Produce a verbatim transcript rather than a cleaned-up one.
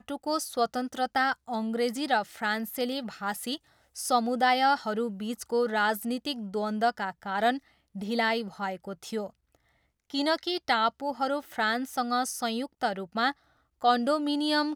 टापुको स्वतन्त्रता अङ्ग्रेजी र फ्रान्सेली भाषी समुदायहरूबिचको राजनीतिक द्वन्द्वका कारण ढिलाइ भएको थियो, किनकि टापुहरू फ्रान्ससँग संयुक्त रूपमा कन्डोमिनियम